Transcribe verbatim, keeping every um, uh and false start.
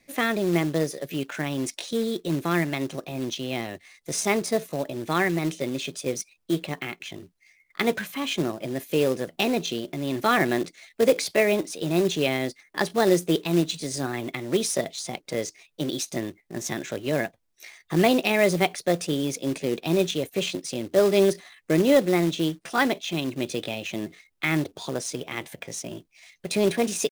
Founding members of Ukraine's key environmental N G O, the Center for Environmental Initiatives EcoAction, and a professional in the field of energy and the environment with experience in N G Os as well as the energy design and research sectors in Eastern and Central Europe. Her main areas of expertise include energy efficiency in buildings, renewable energy, climate change mitigation, and policy advocacy. Between twenty